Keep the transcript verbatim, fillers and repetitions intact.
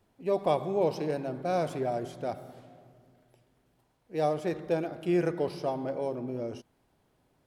joka vuosi ennen pääsiäistä. Ja sitten kirkossamme on myös